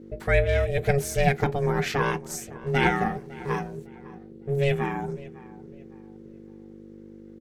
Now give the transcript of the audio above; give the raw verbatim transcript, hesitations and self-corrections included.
preview, you can see a couple more shots there of Vivo.